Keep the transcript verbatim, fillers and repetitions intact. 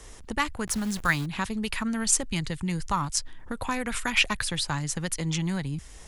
The backwoodsman's brain, having become the recipient of new thoughts, required a fresh exercise of its ingenuity.